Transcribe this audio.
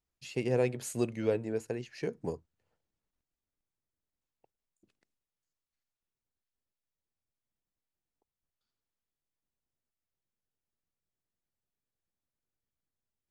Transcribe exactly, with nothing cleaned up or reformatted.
Şey, herhangi bir sınır güvenliği vesaire hiçbir şey yok mu?